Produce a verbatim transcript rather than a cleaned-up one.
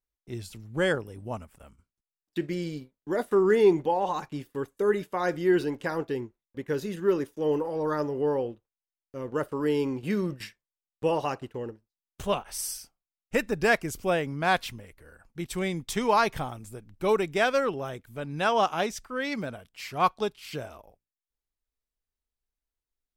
is rarely one of them. To be refereeing ball hockey for thirty-five years and counting, because he's really flown all around the world uh, refereeing huge ball hockey tournaments. Plus, Hit the Deck is playing matchmaker between two icons that go together like vanilla ice cream and a chocolate shell.